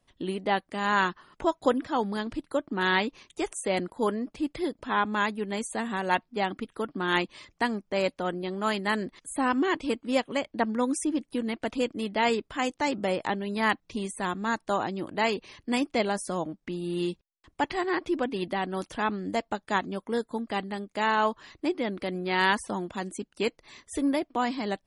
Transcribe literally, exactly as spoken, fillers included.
หรือดากาพวกคนเข้าเมืองผิดกฎหมาย เจ็ดแสน คนที่ถูกพามาอยู่ในสหรัฐอย่างผิดกฎหมายตั้งแต่ตอนยังน้อยนั้นสามารถเฮ็ดเวียกและดำรงชีวิตอยู่ในประเทศนี้ได้ภายใต้ใบอนุญาตที่สามารถต่ออายุได้ในแต่ละสองปีประธานาธิบดีโดนัลด์ทรัมป์ได้ประกาศยกเลิกโครงการดังกล่าวในเดือนกันยายนสองพันสิบเจ็ดซึ่งได้ปล่อยให้รั